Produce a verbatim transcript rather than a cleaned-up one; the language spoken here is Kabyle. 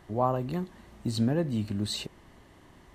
War-agi, yezmer ad yeglu s kra.